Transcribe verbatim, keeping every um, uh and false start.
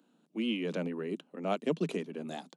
We, at any rate, are not implicated in that.